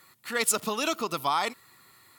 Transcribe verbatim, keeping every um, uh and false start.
creates a political divide.